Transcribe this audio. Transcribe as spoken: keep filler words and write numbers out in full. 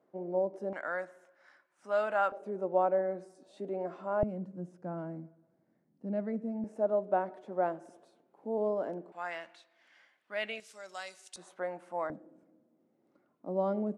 Molten earth flowed up through the waters, shooting high into the sky. Then everything settled back to rest, cool and quiet, ready for life to spring forth. Along with